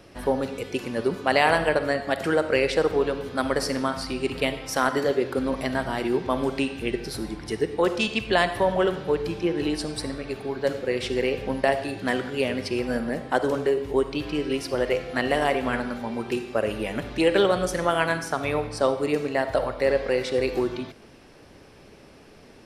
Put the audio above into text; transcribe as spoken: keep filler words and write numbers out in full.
ഫോമിൽ എത്തിക്കുന്നതും മലയാളം കടന്ന് മറ്റുള്ള പ്രേക്ഷകർ പോലും നമ്മുടെ സിനിമ സ്വീകരിക്കാൻ സാധ്യത വെക്കുന്നു എന്ന കാര്യവും മമ്മൂട്ടി എടുത്തു സൂചിപ്പിച്ചത്. O T T പ്ലാറ്റ്ഫോമുകളും O T T റിലീസും സിനിമയ്ക്ക് കൂടുതൽ പ്രേക്ഷകരെ ഉണ്ടാക്കി നൽകുകയാണ് ചെയ്യുന്നതെന്ന്, അതുകൊണ്ട് ഒ ടി ടി റിലീസ് വളരെ നല്ല കാര്യമാണെന്ന് മമ്മൂട്ടി പറയുകയാണ്. തിയേറ്ററിൽ വന്ന സിനിമ കാണാൻ സമയവും സൗകര്യവും ഇല്ലാത്ത ഒട്ടേറെ പ്രേക്ഷകരെ ഒ ടി